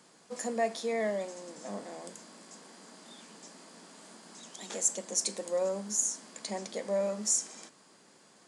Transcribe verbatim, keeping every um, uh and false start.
come back here and, I don't know, I guess get the stupid rogues, pretend to get rogues.